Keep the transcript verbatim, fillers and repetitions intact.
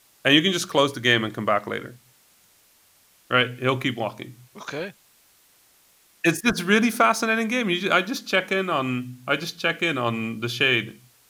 And you can just close the game and come back later. Right? He'll keep walking. Okay. It's this really fascinating game. You just, I just check in on I just check in on the Shade